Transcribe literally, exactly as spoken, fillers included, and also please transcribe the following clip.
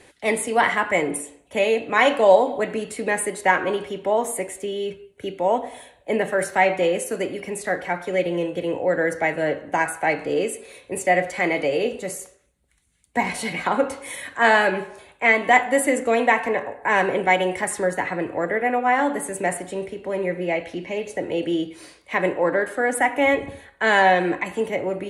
and see what happens, okay? My goal would be to message that many people, sixty people, in the first five days so that you can start calculating and getting orders by the last five days instead of ten a day. Just bash it out. Um, and that this is going back and um, inviting customers that haven't ordered in a while. This is messaging people in your V I P page that maybe haven't ordered for a second. Um, I think it would be